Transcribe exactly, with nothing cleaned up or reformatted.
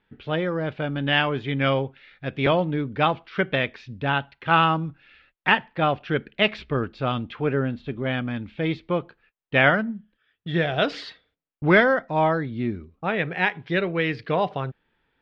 Player F M, and now, as you know, at the all-new golf trip x dot com, at Golf Trip Experts on Twitter, Instagram, and Facebook. Darren? Yes? Where are you? I am at Getaways Golf on